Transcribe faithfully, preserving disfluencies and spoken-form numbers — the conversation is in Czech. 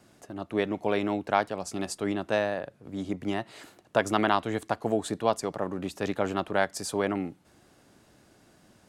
na tu jednu kolejnou trať a vlastně nestojí na té výhybně, tak znamená to, že v takovou situaci opravdu, když jste říkal, že na tu reakci jsou jenom